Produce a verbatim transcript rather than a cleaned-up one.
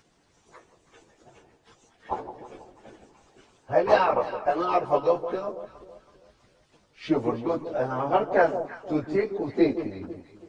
هل يعرف انا اعرف اجاوبك؟ شوف قلت انا هركز تو تيك وتيكني